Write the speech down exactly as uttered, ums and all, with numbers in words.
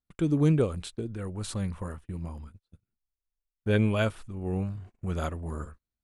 to the window and stood there whistling for a few moments, then left the room without a word.